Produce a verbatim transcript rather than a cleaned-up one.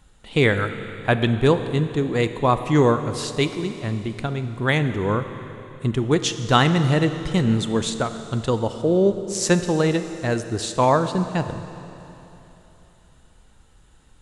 hair had been built into a coiffure of stately and becoming grandeur, into which diamond-headed pins were stuck until the whole scintillated as the stars in heaven.